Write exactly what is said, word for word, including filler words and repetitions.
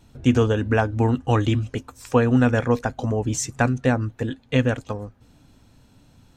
El partido del Blackburn Olympic fue una derrota como visitante ante el Everton.